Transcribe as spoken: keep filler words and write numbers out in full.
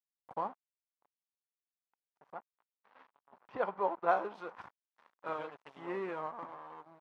Quoi? C'est quoi? Pierre Bordage, euh, qui est un